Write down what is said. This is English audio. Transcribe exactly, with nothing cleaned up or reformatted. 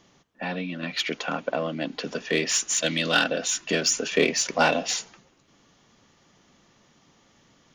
Adding an extra top element to the face semi-lattice gives the face lattice.